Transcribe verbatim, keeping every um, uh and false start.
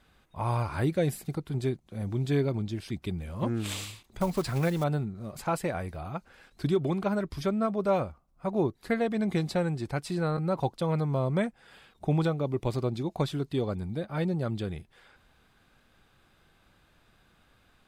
아, 아이가 있으니까 또 이제 문제가 문제일 수 있겠네요. 음. 평소 장난이 많은 사 세 아이가 드디어 뭔가 하나를 부셨나 보다 하고 텔레비는 괜찮은지 다치진 않았나 걱정하는 마음에 고무장갑을 벗어던지고 거실로 뛰어갔는데 아이는 얌전히